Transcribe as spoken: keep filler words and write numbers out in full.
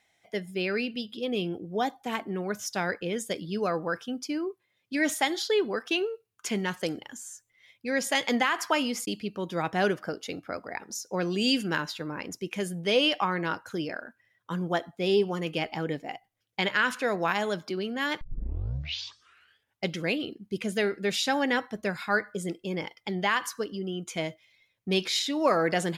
at the very beginning what that North Star is that you are working to, you're essentially working to nothingness. You're a, and that's why you see people drop out of coaching programs or leave masterminds, because they are not clear on what they want to get out of it. And after a while of doing that, a drain, because they're they're showing up, but their heart isn't in it. And that's what you need to make sure doesn't